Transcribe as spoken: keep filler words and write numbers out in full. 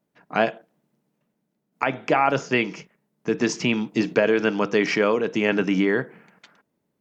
I I gotta think that this team is better than what they showed at the end of the year.